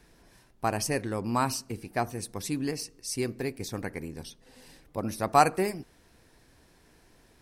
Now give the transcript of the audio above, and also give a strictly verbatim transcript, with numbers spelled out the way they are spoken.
para ser lo más eficaces posibles siempre que son requeridos. Por nuestra parte,